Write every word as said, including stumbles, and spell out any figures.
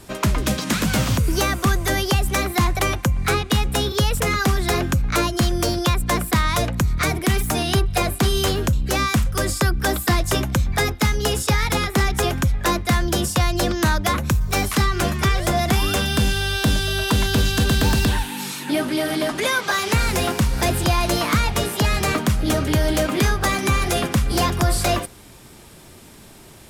Я буду есть на завтрак, обед и есть на ужин. Они меня спасают от грусти и тоски. Я откушу кусочек, потом еще разочек, потом еще немного до самой кожуры. Люблю, люблю бананы, хоть я не обезьяна. Люблю, люблю бананы, я кушать